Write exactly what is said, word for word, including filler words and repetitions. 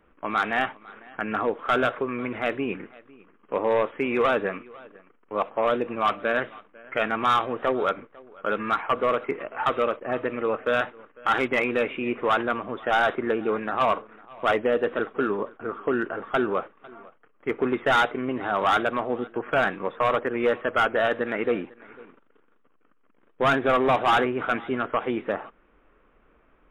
ومعناه أنه خلف من هابيل وهو وصي آدم. وقال ابن عباس: كان معه توأم، ولما حضرت, حضرت آدم الوفاة عهد إلى شيء تعلمه ساعات الليل والنهار وعبادة الخلوة في كل ساعة منها، وعلمه بالطوفان، وصارت الرياسة بعد آدم إليه، وأنزل الله عليه خمسين صحيفة